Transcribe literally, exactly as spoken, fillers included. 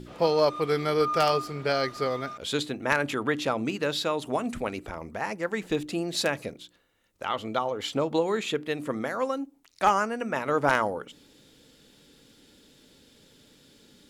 pull up with another thousand bags on it. Assistant Manager Rich Almeida sells one twenty-pound bag every fifteen seconds. one thousand dollar snowblowers shipped in from Maryland, gone in a matter of hours.